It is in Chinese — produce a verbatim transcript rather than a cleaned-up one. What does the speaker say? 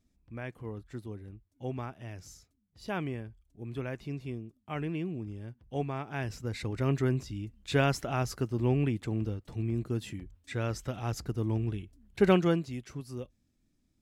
Macro 制作人 Omar S。 下面我们就来听听二零零五年 Omar S 的首张专辑 Just Ask the Lonely 中的同名歌曲 Just Ask the Lonely。 这张专辑出自